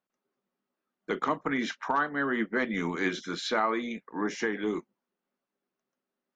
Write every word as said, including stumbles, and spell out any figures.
The company's primary venue is the Salle Richelieu.